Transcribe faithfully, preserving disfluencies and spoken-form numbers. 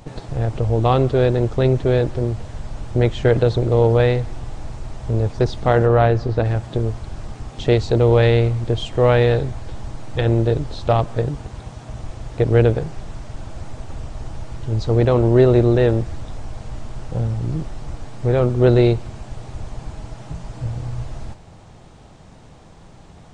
I have to hold on to it and cling to it and make sure it doesn't go away. And if this part arises, I have to chase it away, destroy it, end it, stop it, get rid of it. And so we don't really live, um, we don't really